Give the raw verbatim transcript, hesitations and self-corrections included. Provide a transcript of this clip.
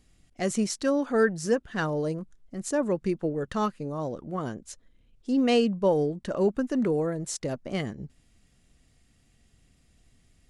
As he still heard Zip howling, and several people were talking all at once, he made bold to open the door and step in.